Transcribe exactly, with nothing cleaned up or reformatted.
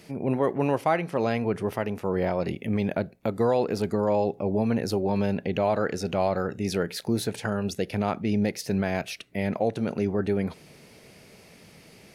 When we're when we're fighting for language, we're fighting for reality. I mean, a, a girl is a girl, a woman is a woman, a daughter is a daughter. These are exclusive terms. They cannot be mixed and matched. And ultimately, we're doing